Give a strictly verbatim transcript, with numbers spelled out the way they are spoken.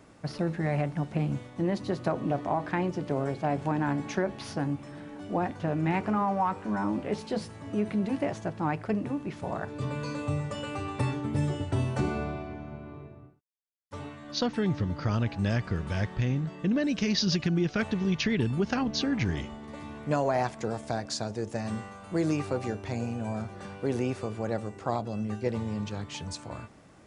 A surgery, I had no pain. And this just opened up all kinds of doors. I went on trips and went to Mackinac and walked around. It's just, you can do that stuff now. I couldn't do it before. Suffering from chronic neck or back pain, in many cases it can be effectively treated without surgery. No after effects other than relief of your pain or relief of whatever problem you're getting the injections for.